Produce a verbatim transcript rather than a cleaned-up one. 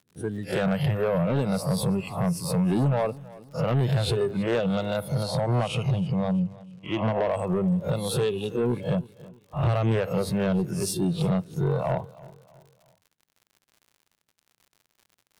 så lika gärna kan göra det nästan så mycket chanser som vi har. Sen har vi kanske lite mer, men efter en sån match så tänker man vill man bara ha vunnit den, och så är det lite olika parametrar som är lite besviken att ja.